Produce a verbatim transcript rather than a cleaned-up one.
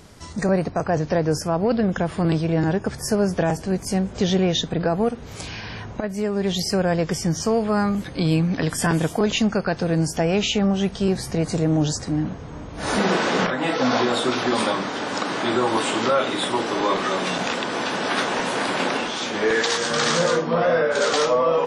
Говорит и показывает Радио Свобода. Микрофона Елена Рыковцева. Здравствуйте. Тяжелейший приговор по делу режиссера Олега Сенцова и Александра Кольченко, которые настоящие мужики встретили мужественным. Понятен ли осужденным приговор суда и срок его обжалования?